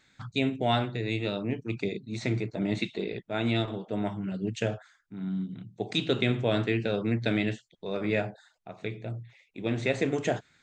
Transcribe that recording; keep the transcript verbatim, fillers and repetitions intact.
tiempo antes de ir a dormir, porque dicen que también si te bañas o tomas una ducha mm, poquito tiempo antes de irte a dormir, también eso todavía afecta. Y bueno, si hace muchas